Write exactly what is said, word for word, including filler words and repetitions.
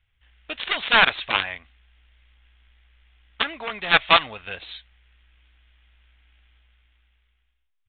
but still satisfying. I'm going to have fun with this.